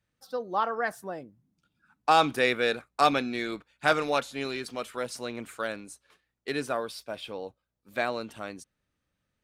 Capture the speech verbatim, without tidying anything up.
a lot of wrestling. I'm David. I'm a noob. Haven't watched nearly as much wrestling in Friends. It is our special Valentine's